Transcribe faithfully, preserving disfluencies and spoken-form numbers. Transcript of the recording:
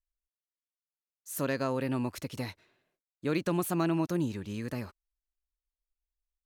それが俺の目的で頼朝様のもとにいる理由だよ。